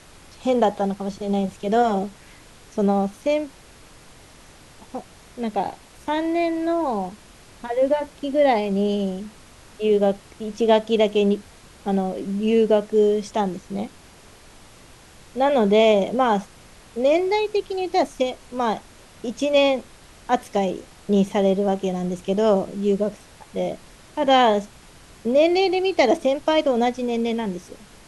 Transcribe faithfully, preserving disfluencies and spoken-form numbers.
変だったのかもしれないんですけど、その先ほなんかさんねんの春学期ぐらいに留学、いち学期だけに、あの、留学したんですね。なので、まあ、年代的に言ったらせ、まあ、いちねん扱いにされるわけなんですけど、留学生で。ただ、年齢で見たら先輩と同じ年齢なんですよ。